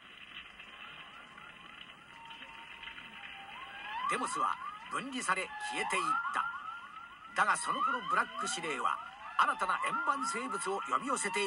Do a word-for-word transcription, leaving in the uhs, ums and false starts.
デモスは分離され消えていった。だがその頃ブラック司令は新たな円盤生物を呼び寄せている。